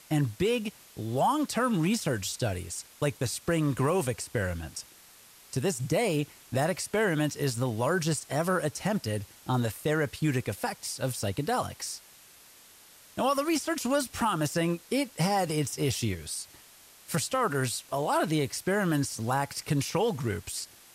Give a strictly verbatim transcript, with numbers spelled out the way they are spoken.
and big, long-term research studies, like the Spring Grove experiment. To this day, that experiment is the largest ever attempted on the therapeutic effects of psychedelics. Now, while the research was promising, it had its issues. For starters, a lot of the experiments lacked control groups,